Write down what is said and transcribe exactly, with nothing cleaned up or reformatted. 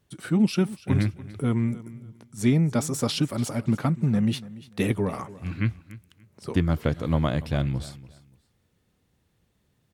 Führungsschiff und mhm. ähm, sehen, das ist das Schiff eines alten Bekannten, nämlich Dagra. Mhm. So. Den man vielleicht auch nochmal erklären muss.